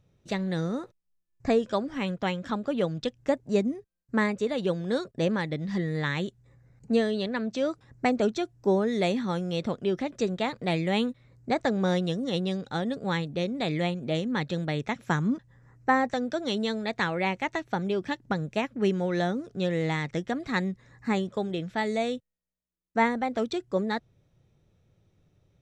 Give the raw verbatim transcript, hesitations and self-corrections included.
chăng nữa, thì cũng hoàn toàn không có dùng chất kết dính, mà chỉ là dùng nước để mà định hình lại. Như những năm trước, ban tổ chức của lễ hội nghệ thuật điêu khắc trên cát Đài Loan đã từng mời những nghệ nhân ở nước ngoài đến Đài Loan để mà trưng bày tác phẩm. Và từng có nghệ nhân đã tạo ra các tác phẩm điêu khắc bằng cát quy mô lớn như là Tử Cấm Thành hay Cung điện Pha Lê. Và ban tổ chức cũng đã